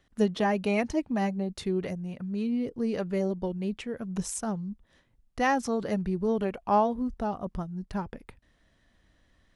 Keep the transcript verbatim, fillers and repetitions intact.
The gigantic magnitude and the immediately available nature of the sum dazzled and bewildered all who thought upon the topic.